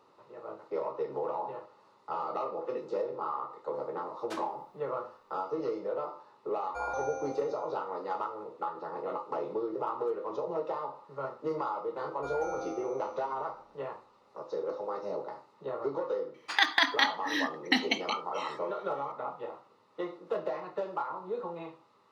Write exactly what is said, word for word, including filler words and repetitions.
Dạ vâng. Cái khoản tiền bộ đó. Dạ. À, đó là một cái định chế mà Cộng sản Việt Nam không có. Dạ vâng. À, thứ gì nữa đó là họ không có quy chế rõ ràng là nhà băng một đằng chẳng hạn như là bảy mươi tới ba mươi là con số hơi cao. Vâng. Nhưng mà ở Việt Nam con số mà chỉ tiêu đặt ra đó. Dạ. Thật sự là không ai theo cả. Dạ vâng. Cứ có tiền là bạn còn tìm nhà băng họ làm thôi. Đó đó đó. Dạ. Cái tình trạng là trên bảo dưới không nghe.